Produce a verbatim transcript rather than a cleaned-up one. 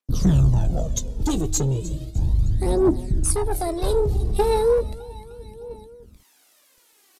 Camelot, give it to me. Um, sorry for Link, help.